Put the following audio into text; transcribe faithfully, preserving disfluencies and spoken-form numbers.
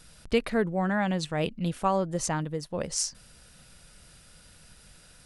Dick heard Warner on his right, and he followed the sound of his voice.